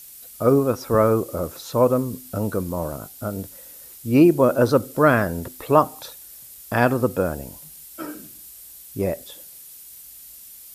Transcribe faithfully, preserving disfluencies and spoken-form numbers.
overthrow of Sodom and Gomorrah, and ye were as a brand plucked out of the burning. Yet